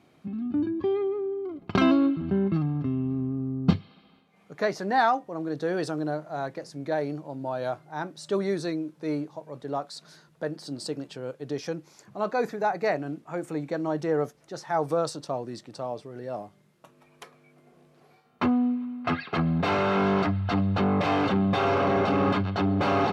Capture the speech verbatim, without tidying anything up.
Okay, so now what I'm going to do is I'm going to uh, get some gain on my uh, amp, still using the Hot Rod Deluxe Benson Signature Edition, and I'll go through that again and hopefully you get an idea of just how versatile these guitars really are.